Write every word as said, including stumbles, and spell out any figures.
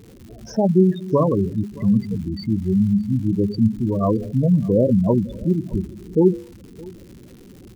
Sabeis qual a existência desses homens de vida sensual que não dormem ao espírito, pois